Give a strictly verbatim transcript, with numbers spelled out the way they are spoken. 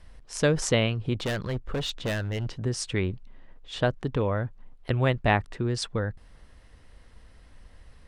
So saying, he gently pushed Jem into the street, shut the door, and went back to his work.